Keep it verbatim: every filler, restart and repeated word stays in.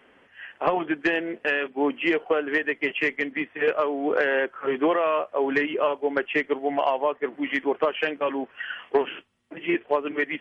هەوڵ ددن بۆ جیە خۆ لەوێ دەکێ چێکن بیسێ ئەو کۆریدۆرە ئەولەی ئاگۆمە چێگر بوومە ئاوا کرد بووژی دۆرتا شەنگال و ڕۆژ بجیت خوازم وێدی